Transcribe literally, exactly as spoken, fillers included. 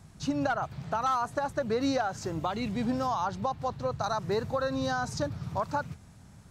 বাসিন্দারা তারা আস্তে আস্তে বেরিয়ে আসছেন, বাড়ির বিভিন্ন আসবাবপত্র তারা বের করে নিয়ে আসছেন, অর্থাৎ